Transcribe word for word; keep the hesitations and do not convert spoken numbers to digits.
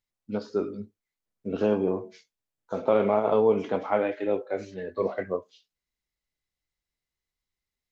الناس الغاوي اه. كان طالع معاه أول كام حلقة كده وكان دوره حلو أوي.